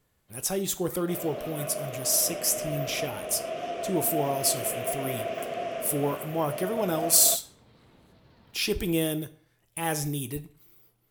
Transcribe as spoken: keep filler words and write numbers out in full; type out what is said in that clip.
That's how you score thirty-four points on just sixteen shots. two of four also from three for Mark. Everyone else chipping in as needed.